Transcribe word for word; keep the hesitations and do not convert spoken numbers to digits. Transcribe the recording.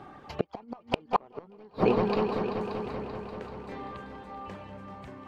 Espetando el cordón del suelo.